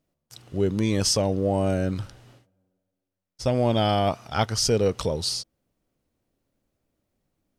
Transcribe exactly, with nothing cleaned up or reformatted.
with me and someone, someone I, I consider close.